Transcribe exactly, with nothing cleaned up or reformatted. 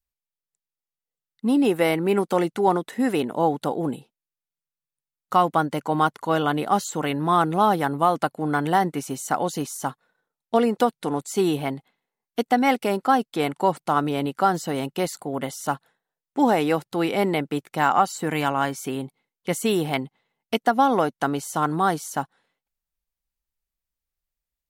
Niniveen minut oli tuonut hyvin outo uni. Kaupantekomatkoillani Assurin maan laajan valtakunnan läntisissä osissa olin tottunut siihen, että melkein kaikkien kohtaamieni kansojen keskuudessa puhe johtui ennen pitkää assyrialaisiin ja siihen, että valloittamissaan maissa